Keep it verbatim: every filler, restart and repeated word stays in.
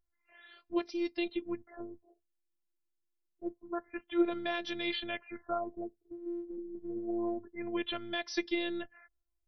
What do you think it would be? Let's just do an imagination exercise in which a Mexican